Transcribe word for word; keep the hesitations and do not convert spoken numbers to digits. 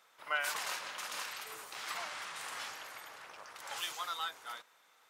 Man. Only one alive, guys.